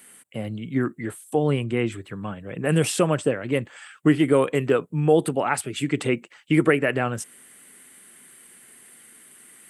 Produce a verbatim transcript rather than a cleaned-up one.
and you're you're fully engaged with your mind, right? And then there's so much there. Again, we could go into multiple aspects. You could take, you could break that down as